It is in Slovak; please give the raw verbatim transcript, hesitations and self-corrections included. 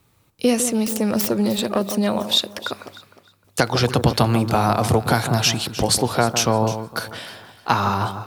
Ja si myslím osobne, že odznelo všetko. Tak už je to potom iba v rukách našich poslucháčok a